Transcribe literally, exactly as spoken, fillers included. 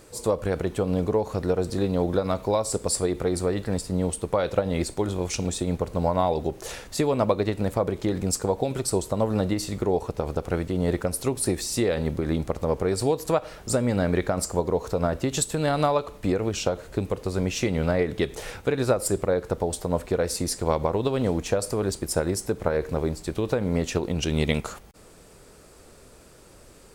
Приобретенный Гроха для разделения угля на классы по своей производительности не уступает ранее использовавшемуся импортному аналогу. Всего на обогатительной фабрике Эльгинского комплекса установлено десять грохотов. До проведения реконструкции все они были импортного производства. Замена американского грохота на отечественный аналог – первый шаг к импортозамещению на Эльге. В реализации проекта по установке российского оборудования участвовали специалисты проектного института Mitchell Engineering.